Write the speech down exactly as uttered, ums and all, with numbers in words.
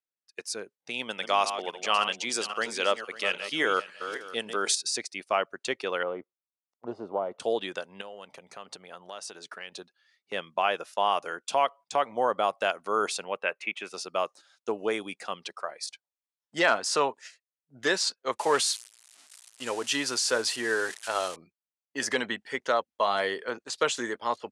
it's a theme in the Gospel of John, and Jesus brings it up again here in verse sixty-five particularly. This is why I told you that no one can come to me unless it is granted him by the Father. Talk talk more about that verse and what that teaches us about the way we come to Christ. Yeah, so this, of course, you know, what Jesus says here um, is going to be picked up by, uh, especially the Apostle